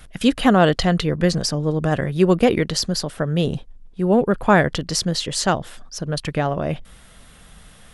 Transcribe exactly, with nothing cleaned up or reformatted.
If you cannot attend to your business a little better, you will get your dismissal from me. You won't require to dismiss yourself, said Mister Galloway.